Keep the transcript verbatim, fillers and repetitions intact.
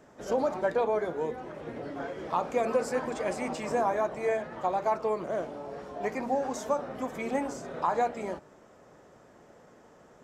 So much better about your work. आपके अंदर से कुछ ऐसी चीज़ें आ जाती है, कलाकार तो हम हैं, लेकिन वो उस वक्त जो फीलिंग्स आ जाती हैं